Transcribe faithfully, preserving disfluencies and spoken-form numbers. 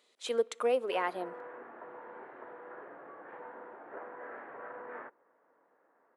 She looked gravely at him.